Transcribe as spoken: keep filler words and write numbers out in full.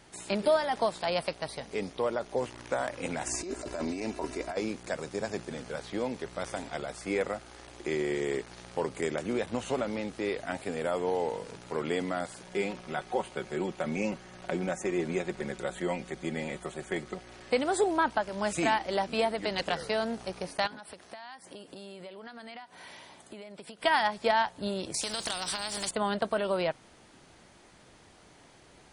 ¿En toda la costa hay afectación? En toda la costa, en la sierra también, porque hay carreteras de penetración que pasan a la sierra, eh, porque las lluvias no solamente han generado problemas en la costa del Perú, también hay una serie de vías de penetración que tienen estos efectos. Tenemos un mapa que muestra sí, las vías de penetración que están afectadas y, y de alguna manera identificadas ya y siendo trabajadas en este momento por el gobierno.